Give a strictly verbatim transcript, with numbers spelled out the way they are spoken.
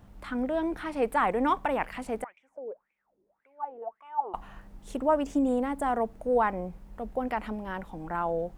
ทั้งเรื่องค่าใช้จ่ายด้วยเนาะประหยัดค่าใช้จ่ายที่สุดด้วยแล้วก็คิดว่าวิธีนี้น่าจะรบกวนรบกวนการทำงานของเรา